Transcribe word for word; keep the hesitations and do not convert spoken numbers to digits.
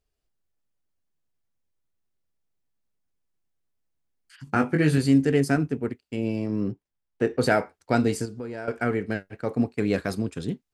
Ah, pero eso es interesante porque, mm, te- o sea, cuando dices voy a abrir mercado, como que viajas mucho, ¿sí?